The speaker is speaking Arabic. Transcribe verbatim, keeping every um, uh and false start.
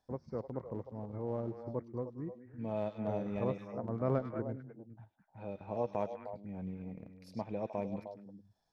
خلاص يعتبر خلصنا، اللي هو السوبر كلاس دي. ما ما آه خلاص يعني عملنا لها امبلمنت. ه- هقطعك، يعني تسمح لي اقطعك بس.